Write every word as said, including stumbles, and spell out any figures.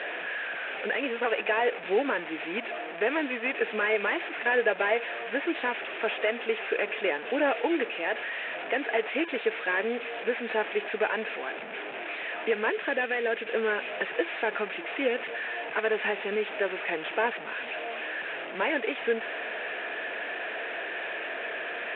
Und eigentlich ist es aber egal, wo man sie sieht. Wenn man sie sieht, ist Mai meistens gerade dabei, Wissenschaft verständlich zu erklären oder umgekehrt, ganz alltägliche Fragen wissenschaftlich zu beantworten. Ihr Mantra dabei lautet immer, es ist zwar kompliziert, aber das heißt ja nicht, dass es keinen Spaß macht. Mai und ich sind